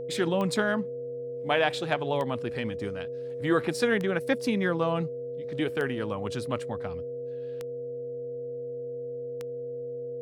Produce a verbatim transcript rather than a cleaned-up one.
your loan term, you might actually have a lower monthly payment doing that. If you were considering doing a fifteen-year loan, you could do a thirty-year loan, which is much more common.